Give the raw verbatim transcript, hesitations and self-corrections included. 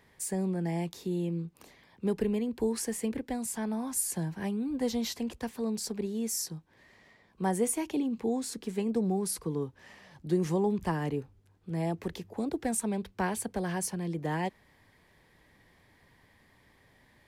Pensando, né, que meu primeiro impulso é sempre pensar, nossa, ainda a gente tem que estar tá falando sobre isso. Mas esse é aquele impulso que vem do músculo, do involuntário, né? Porque quando o pensamento passa pela racionalidade,